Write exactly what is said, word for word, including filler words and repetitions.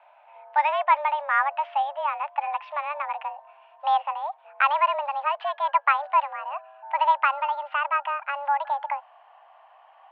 புதுகை பண்பலை மாவட்ட செய்தியாளர் திரு லட்சுமணன் அவர்கள். நேயர்களே, அனைவரும் இந்த நிகழ்ச்சியை கேட்டு பயன்பெறுமாறு புதுகை பண்பலையின் சார்பாக அன்போடு கேட்டுக்கொள்.